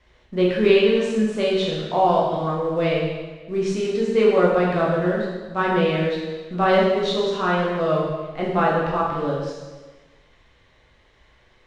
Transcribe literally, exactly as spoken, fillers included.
They created a sensation all along the way, received as they were by governors, by mayors, by officials high and low, and by the populace.